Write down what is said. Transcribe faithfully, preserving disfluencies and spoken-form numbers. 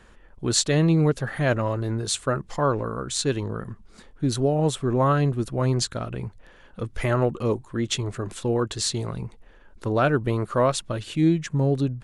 was standing with her hat on in this front parlor or sitting room, whose walls were lined with wainscoting of paneled oak reaching from floor to ceiling, the latter being crossed by huge molded